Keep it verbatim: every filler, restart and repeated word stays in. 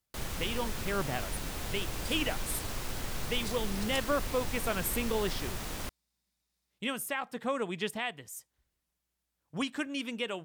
They don't care about us. They hate us. They will never focus on a single issue. You know, in South Dakota, we just had this. We couldn't even get a